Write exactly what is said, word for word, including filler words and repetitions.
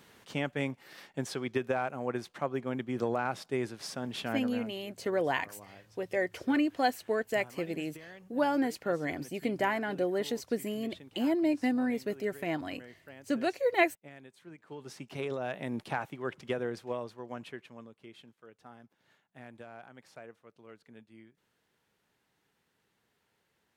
camping. And so we did that on what is probably going to be the last days of sunshine. Thing you need to relax. With their twenty plus sports activities, wellness programs, you can dine on delicious cuisine and make memories with your family. So book your next. And it's really cool to see Kayla and Kathy work together as well, as we're one church in one location for a time. And uh, I'm excited for what the Lord's going to do.